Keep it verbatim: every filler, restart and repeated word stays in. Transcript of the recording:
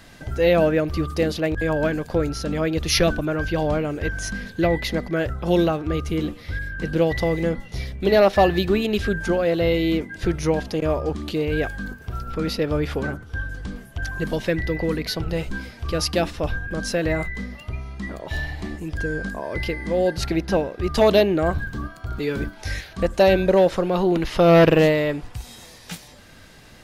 Det har vi inte gjort det än så länge. Jag har ändå coinsen. Jag har inget att köpa med dem för jag har redan ett lag som jag kommer hålla mig till ett bra tag nu. Men i alla fall, vi går in i food draw eller i food draften ja, och eh, ja, får vi se vad vi får här. Det är bara femton K liksom. Det kan jag skaffa med att sälja. Ja, inte... Ja, okej. Vad ska vi ta? Vi tar denna. Det gör vi. Detta är en bra formation för... Eh,